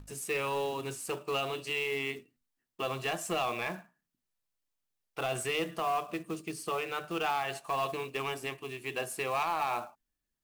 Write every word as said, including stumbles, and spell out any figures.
nesse seu, nesse seu plano de, plano de ação, né? Trazer tópicos que soem naturais. Coloque, um- dê um exemplo de vida seu. Ah,